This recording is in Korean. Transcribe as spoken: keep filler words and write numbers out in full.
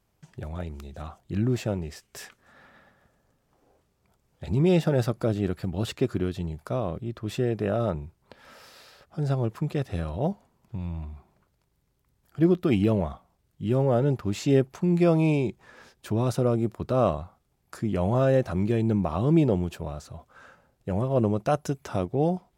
영화입니다. 일루셔니스트. 애니메이션에서까지 이렇게 멋있게 그려지니까 이 도시에 대한 환상을 품게 돼요. 음. 그리고 또 이 영화. 이 영화는 도시의 풍경이 좋아서라기보다 그 영화에 담겨있는 마음이 너무 좋아서 영화가 너무 따뜻하고